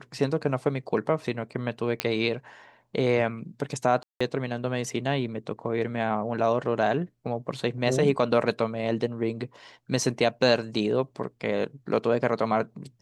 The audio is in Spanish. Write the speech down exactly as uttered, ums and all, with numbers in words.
porque siento que no fue mi culpa, sino que me tuve que ir em, porque estaba todavía terminando medicina y me tocó irme a un lado rural como por seis meses y Mm. cuando retomé Elden Ring me sentía perdido porque lo tuve que retomar